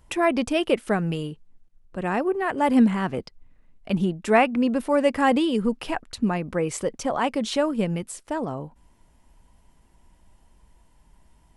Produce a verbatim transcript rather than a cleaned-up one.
tried to take it from me, but I would not let him have it, and he dragged me before the Kadi, who kept my bracelet till I could show him its fellow.